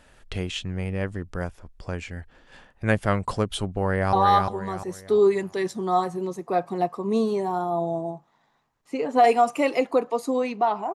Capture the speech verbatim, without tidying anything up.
made every breath a pleasure. And I found Calypso Boreal. Trabajo, más estudio, entonces uno a veces no se cuida con la comida o... Sí, o sea, digamos que el, el cuerpo sube y baja,